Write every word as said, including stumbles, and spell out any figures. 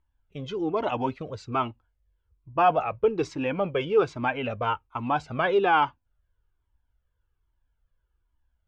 In ji Umaru abokin Usman. Babu abin da Suleiman bai yi wa Sama'ila ba, amma Sama'ila